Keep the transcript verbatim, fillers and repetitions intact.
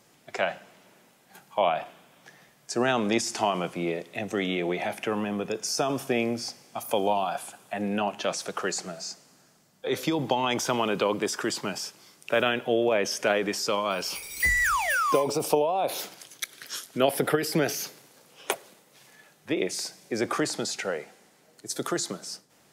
Okay, hi. It's around this time of year, every year, we have to remember that some things are for life and not just for Christmas. If you're buying someone a dog this Christmas, they don't always stay this size. Dogs are for life, not for Christmas. This is a Christmas tree. It's for Christmas.